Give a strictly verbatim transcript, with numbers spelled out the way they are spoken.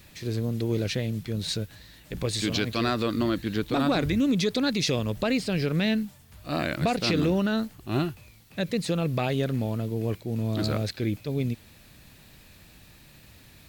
secondo voi la Champions e poi si più sono gettonato anche... nome più gettonato? Ma guardi, i nomi gettonati sono Paris Saint-Germain, ah, eh, Barcellona ah? e attenzione al Bayern Monaco, qualcuno esatto. ha scritto, quindi